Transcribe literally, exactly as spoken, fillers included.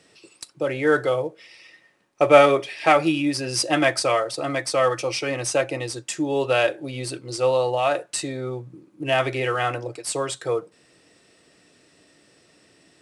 about a year ago about how he uses M X R. So M X R, which I'll show you in a second, is a tool that we use at Mozilla a lot to navigate around and look at source code.